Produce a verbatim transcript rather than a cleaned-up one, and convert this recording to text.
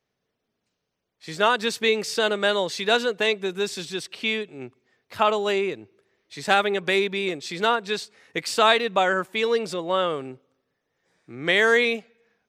She's not just being sentimental. She doesn't think that this is just cute and cuddly and she's having a baby, and she's not just excited by her feelings alone. Mary